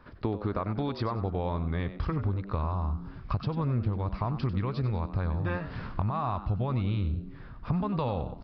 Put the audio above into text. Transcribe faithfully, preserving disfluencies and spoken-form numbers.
또 그 남부지방법원의 풀을 보니까 가처분 결과가 다음 주 미뤄지는 것 같아요. 네. 아마 법원이 한 번 더